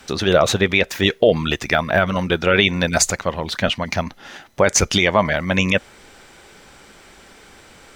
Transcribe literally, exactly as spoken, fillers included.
och så vidare. Alltså det vet vi om lite grann. Även om det drar in i nästa kvartal så kanske man kan på ett sätt leva med. Men inget